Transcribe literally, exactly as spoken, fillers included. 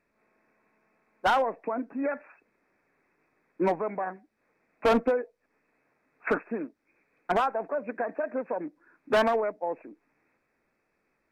That was twentieth November twenty sixteen. And that, of course, you can check it from Ghana Web also.